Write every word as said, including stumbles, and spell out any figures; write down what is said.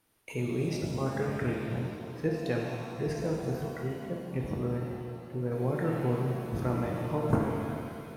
A wastewater treatment system discards treated effluent to a water body from an outfall.